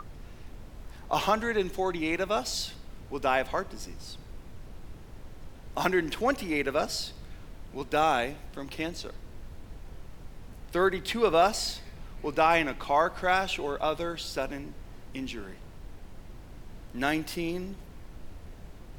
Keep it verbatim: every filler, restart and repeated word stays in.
one hundred forty-eight of us will die of heart disease. one hundred twenty-eight of us will die from cancer. thirty-two of us will die in a car crash or other sudden injury. nineteen